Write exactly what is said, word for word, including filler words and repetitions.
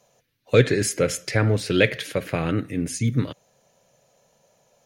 Heute ist das Thermoselect-Verfahren in sieben